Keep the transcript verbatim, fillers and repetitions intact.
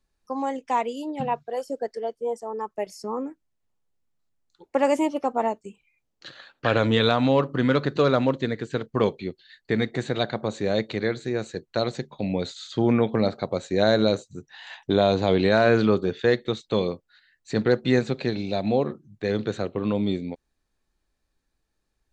como el cariño, el aprecio que tú le tienes a una persona. ¿Pero qué significa para ti? Para mí el amor, primero que todo el amor tiene que ser propio, tiene que ser la capacidad de quererse y aceptarse como es uno, con las capacidades, las, las habilidades, los defectos, todo. Siempre pienso que el amor debe empezar por uno mismo.